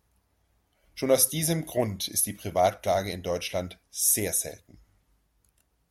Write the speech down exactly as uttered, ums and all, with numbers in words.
Schon aus diesem Grund ist die Privatklage in Deutschland sehr selten.